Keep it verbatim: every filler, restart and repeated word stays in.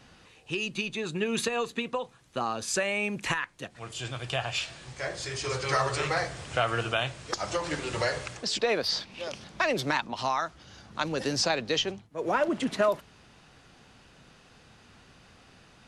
He teaches new salespeople the same tactic. What if there's enough cash? Okay, see if she'll let the driver to the bank. Driver to the bank? Yeah, I've drove people to the bank. Mister Davis, yes. My name's Matt Mahar. I'm with Inside Edition. But why would you tell